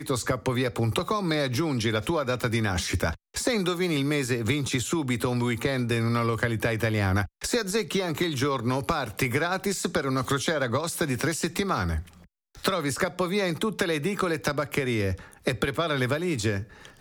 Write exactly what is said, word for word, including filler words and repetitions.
scappovia punto com e aggiungi la tua data di nascita. Se indovini il mese, vinci subito un weekend in una località italiana. Se azzecchi anche il giorno, parti gratis per una crociera agosta di tre settimane. Trovi Scappovia in tutte le edicole e tabaccherie e prepara le valigie.